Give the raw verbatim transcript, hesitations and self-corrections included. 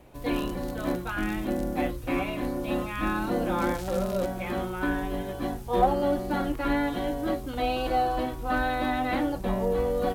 Things so fine as casting out our hook and line. Although sometimes it's made of twine and the pole